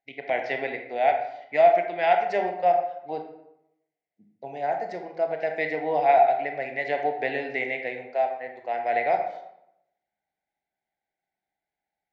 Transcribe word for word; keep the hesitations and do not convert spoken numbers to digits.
ठीक है, परिचय में लिख दो यार। या फिर तुम्हें याद है जब उनका वो तुम्हें याद है जब उनका मतलब फिर जब वो हाँ, अगले महीने जब वो बिल देने गई उनका अपने दुकान वाले का,